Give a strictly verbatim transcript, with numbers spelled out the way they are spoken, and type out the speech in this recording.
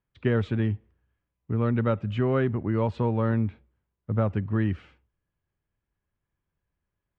scarcity. We learned about the joy, but we also learned about the grief.